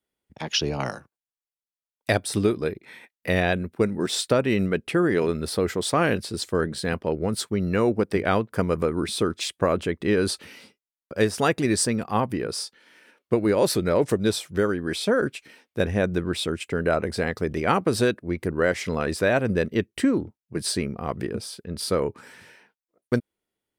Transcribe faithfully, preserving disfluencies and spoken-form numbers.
actually are. Absolutely. And when we're studying material in the social sciences, for example, once we know what the outcome of a research project is, it's likely to seem obvious. But we also know from this very research that had the research turned out exactly the opposite, we could rationalize that, and then it too would seem obvious. And so